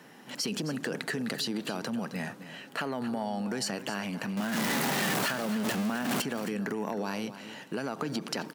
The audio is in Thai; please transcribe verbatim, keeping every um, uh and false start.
สิ่งที่มันเกิดขึ้นกับชีวิตเราทั้งหมดเนี่ยถ้าเรามองด้วยสายตาแห่งธรรมะถ้าเรามีธรรมะที่เราเรียนรู้เอาไว้แล้วเราก็หยิบจับ